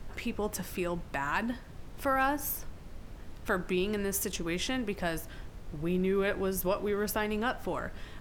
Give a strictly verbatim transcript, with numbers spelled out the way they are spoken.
people to feel bad for us for being in this situation because we knew it was what we were signing up for.